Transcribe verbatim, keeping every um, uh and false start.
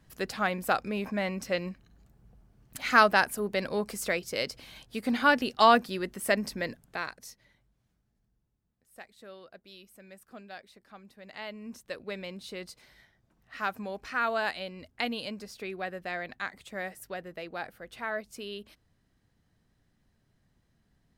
the Time's Up movement and how that's all been orchestrated, you can hardly argue with the sentiment that sexual abuse and misconduct should come to an end, that women should have more power in any industry, whether they're an actress, whether they work for a charity.